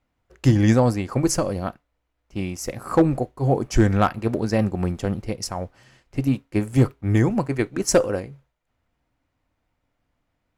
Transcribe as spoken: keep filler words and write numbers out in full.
kỳ lý do gì không biết sợ chẳng hạn, thì sẽ không có cơ hội truyền lại cái bộ gen của mình cho những thế hệ sau. Thế thì cái việc nếu mà cái việc biết sợ đấy